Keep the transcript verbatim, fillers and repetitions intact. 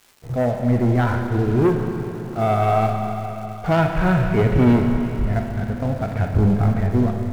ก็ไม่ได้ยากหรือพลาดท่าเสียทีนะครับอาจจะต้องตัดขาดทุนตามแผนที่หวัง